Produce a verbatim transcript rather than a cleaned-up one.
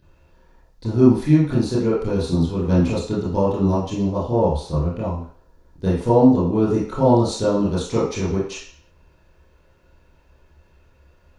to whom few considerate persons would have entrusted the board and lodging of a horse or a dog. They formed the worthy cornerstone of a structure which,